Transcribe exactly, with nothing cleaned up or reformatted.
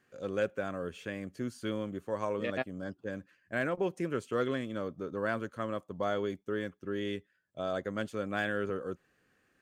a letdown or a shame too soon before Halloween, yeah. like you mentioned. And I know both teams are struggling. You know, the, the Rams are coming off the bye week, three and three. Uh, like I mentioned, the Niners are, are